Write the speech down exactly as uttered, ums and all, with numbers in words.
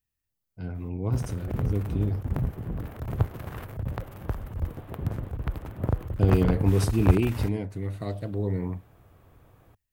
É, não gosto, velho. Fazer o quê? Também vai com doce de leite, né? Tu vai falar que é boa mesmo.